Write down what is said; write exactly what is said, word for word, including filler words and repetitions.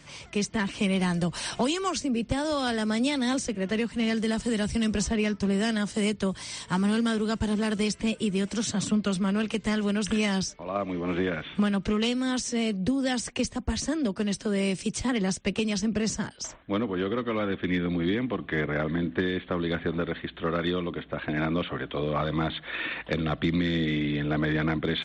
que está generando. Hoy hemos invitado a la mañana al secretario general de la Federación Empresarial Toledana, FEDETO, a Manuel Madruga, para hablar de este y de otros asuntos. Manuel, ¿qué tal? Buenos días. Hola, muy buenos días. Bueno, problemas, eh, dudas, ¿qué está pasando con esto de fichar en las pequeñas empresas? Bueno, pues yo creo que lo ha definido muy bien, porque realmente esta obligación de registro horario lo que está generando, sobre todo además en la pyme y en la mediana empresa,